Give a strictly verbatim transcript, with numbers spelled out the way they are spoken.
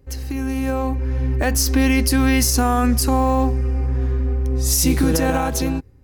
Filio et Spiritui Sancto, sicut erat in